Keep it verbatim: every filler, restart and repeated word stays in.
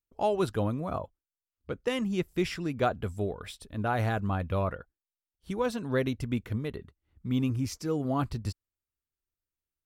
All was going well. But then he officially got divorced, and I had my daughter. He wasn't ready to be committed, meaning he still wanted to